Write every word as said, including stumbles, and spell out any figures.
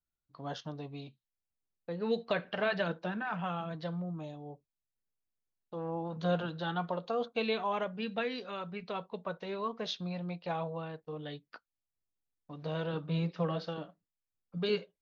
वैष्णो देवी, क्योंकि वो कटरा जाता है ना, हाँ जम्मू में है वो। तो उधर जाना पड़ता है उसके लिए। और अभी भाई, अभी तो आपको पता ही होगा कश्मीर में क्या हुआ है, तो लाइक उधर अभी थोड़ा सा, अभी